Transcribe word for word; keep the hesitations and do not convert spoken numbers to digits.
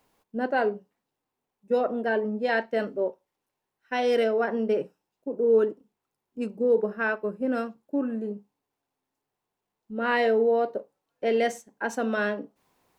Natal joɗngal ngi'aten ɗo hayre wande kuɗoli iggobo hako hina kulli mayo woto e les asaman.